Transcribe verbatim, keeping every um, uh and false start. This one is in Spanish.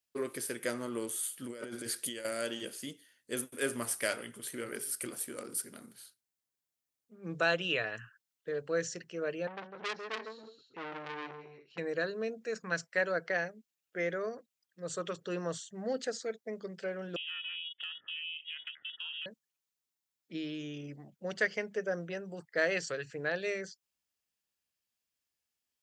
lo que es cercano a los lugares de esquiar y así, es, es más caro, inclusive a veces que las ciudades grandes. Varía, te puedo decir que varía los precios. Eh, generalmente es más caro acá, pero nosotros tuvimos mucha suerte en encontrar un lugar y mucha gente también busca eso. Al final es